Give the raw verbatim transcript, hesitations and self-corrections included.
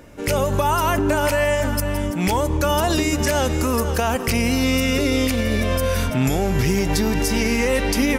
तो बाटरे मो कली जाकू काटी मु भिजुची एठी